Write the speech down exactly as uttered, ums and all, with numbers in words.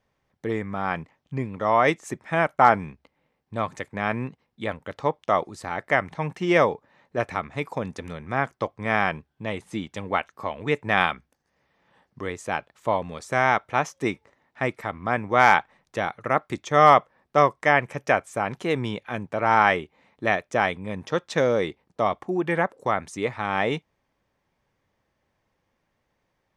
ปริมาณหนึ่งร้อยสิบห้าตันนอกจากนั้นยังกระทบต่ออุตสาหกรรมท่องเที่ยวและทำให้คนจำนวนมากตกงานในสี่จังหวัดของเวียดนามบริษัท Formosa Plastic ให้คำมั่นว่าจะรับผิดชอบต่อการขจัดสารเคมีอันตรายและจ่ายเงินชดเชยต่อผู้ได้รับความเสียหาย